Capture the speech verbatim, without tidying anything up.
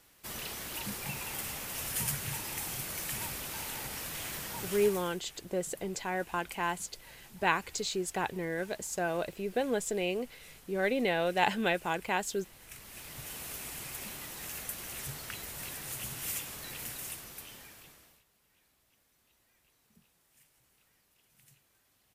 relaunched this entire podcast back to She's Got Nerve. So if you've been listening, you already know that my podcast was